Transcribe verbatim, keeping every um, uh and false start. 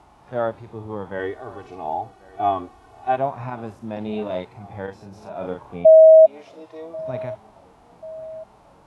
there are people who are very original. Um, I don't have as many like comparisons to other queens as I usually do. Like, I